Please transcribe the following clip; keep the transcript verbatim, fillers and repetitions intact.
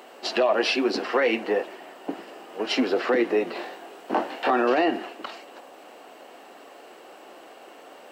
His daughter, she was afraid, uh, well, she was afraid they'd turn her in.